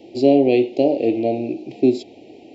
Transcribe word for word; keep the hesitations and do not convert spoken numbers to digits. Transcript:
Reza Hernán Jesus